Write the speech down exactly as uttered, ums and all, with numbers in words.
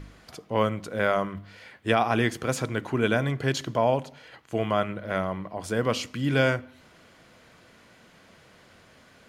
Und ähm, ja, AliExpress hat eine coole Landingpage gebaut, wo man ähm, auch selber Spiele